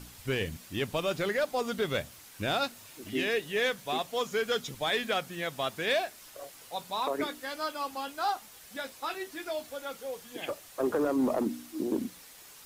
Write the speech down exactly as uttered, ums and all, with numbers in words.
Fame, ये पता चल गया पॉजिटिव है ना? ये ये बापों से जो छुपाई जाती हैं बातें और बाप का कहना ना मानना, ये सारी चीजें उस वजह से होती हैं। अंकल हम